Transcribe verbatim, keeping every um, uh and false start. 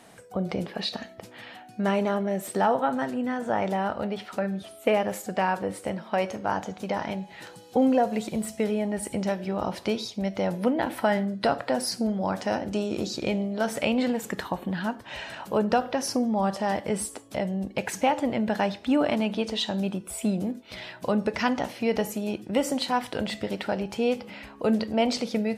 und den Verstand. Mein Name ist Laura Marlina Seiler und ich freue mich sehr, dass du da bist, denn heute wartet wieder ein unglaublich inspirierendes Interview auf dich mit der wundervollen Doktor Sue Morter, die ich in Los Angeles getroffen habe. Und Doktor Sue Morter ist ähm, Expertin im Bereich bioenergetischer Medizin und bekannt dafür, dass sie Wissenschaft und Spiritualität und menschliche